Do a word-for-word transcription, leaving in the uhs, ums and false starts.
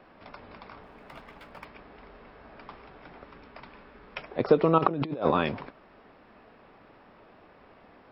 Except I'm not going to do that line.